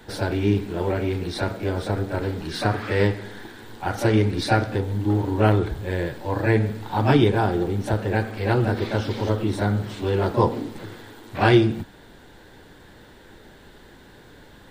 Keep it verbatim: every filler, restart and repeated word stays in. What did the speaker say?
Zari, laborarien gizartea, basarritaren gizarte, hartzaien gizarte mundu rural eh, horren amaiera edo bintzaterak eraldaketa suposatu izan zuelako. Bai,